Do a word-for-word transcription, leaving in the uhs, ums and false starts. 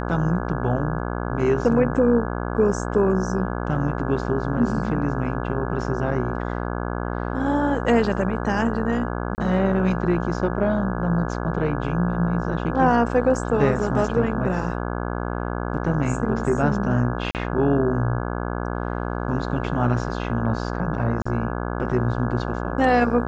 Tá muito bom Tá mesmo. muito gostoso. Tá muito gostoso, mas infelizmente eu vou precisar ir. Ah, é, já tá meio tarde, né? É, eu entrei aqui só pra dar uma descontraidinha, mas achei que Ah, foi gostoso, desse mais adoro tempo, mas lembrar. eu também Sim, gostei sim. bastante. Vou... Vamos continuar assistindo nossos canais e batermos muitas fofocas. É, eu vou